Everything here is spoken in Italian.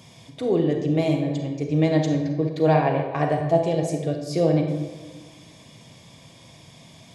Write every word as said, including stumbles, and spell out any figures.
Tool di management e di management culturale adattati alla situazione